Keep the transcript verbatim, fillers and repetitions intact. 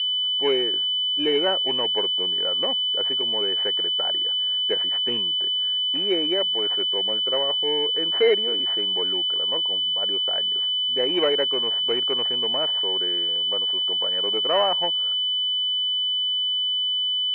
pues le da una oportunidad, ¿no? Así como de secretaria, de asistente. Y ella pues se toma el trabajo en serio y se involucra, ¿no? Con varios años. De ahí va a ir, a cono- va a ir conociendo más sobre, bueno, sus compañeros de trabajo.